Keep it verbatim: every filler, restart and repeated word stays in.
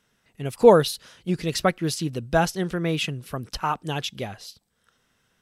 And of course, you can expect to receive the best information from top-notch guests.